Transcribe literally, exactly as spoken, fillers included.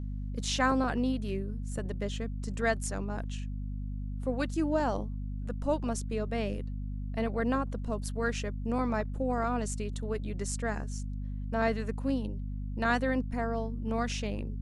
"It shall not need you," said the bishop, "to dread so much. For wit you well, the Pope must be obeyed, and it were not the Pope's worship, nor my poor honesty to wit you distressed, neither the Queen, neither in peril nor shame,